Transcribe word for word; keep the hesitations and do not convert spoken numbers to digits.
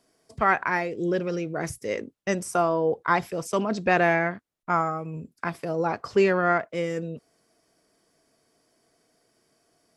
part, I literally rested. And so I feel so much better. Um, I feel a lot clearer in